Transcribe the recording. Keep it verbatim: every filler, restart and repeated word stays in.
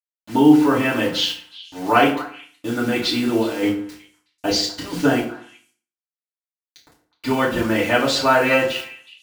move for him. It's right in the mix either way. I still think Georgia may have a slight edge,